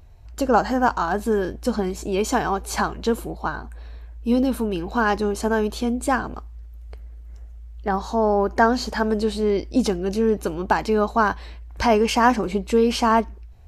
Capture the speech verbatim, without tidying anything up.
这个老太太的儿子就很也想要抢这幅画，因为那幅名画就相当于天价嘛。然后当时他们就是一整个就是怎么把这个画派一个杀手去追杀